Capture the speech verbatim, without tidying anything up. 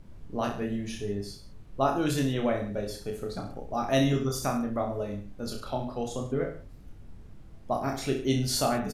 like there usually is. Like there was in the away end, basically, for example. Like any other stand in Bramall Lane, there's a concourse under it. But actually inside the